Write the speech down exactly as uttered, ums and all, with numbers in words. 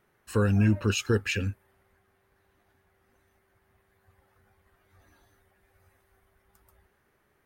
for a new prescription.